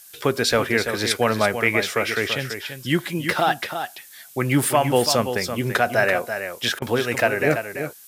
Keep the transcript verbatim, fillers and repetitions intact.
put this out here because it's one of my biggest frustrations. You can cut when you fumble something. You can cut that out. Just completely cut it out.